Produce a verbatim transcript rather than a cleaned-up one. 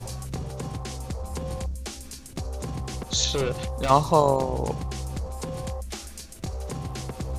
是，然后